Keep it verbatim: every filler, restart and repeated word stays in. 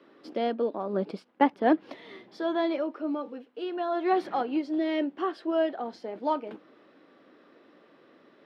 stable or latest beta. So then it will come up with email address or username, password or save login.